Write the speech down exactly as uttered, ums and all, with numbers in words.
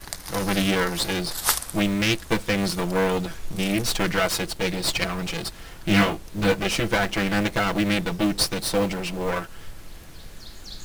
over the years is we make the things the world needs to address its biggest challenges. You know, the, the shoe factory in Endicott, we made the boots that soldiers wore